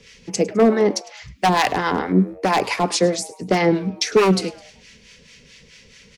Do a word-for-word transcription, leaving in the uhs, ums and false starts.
authentic moment that um, that captures them true to